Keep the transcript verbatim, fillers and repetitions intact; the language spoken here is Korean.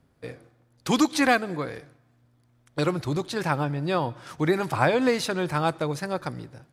도둑질하는 거예요. 여러분, 도둑질 당하면요, 우리는 바이올레이션을 당했다고 생각합니다.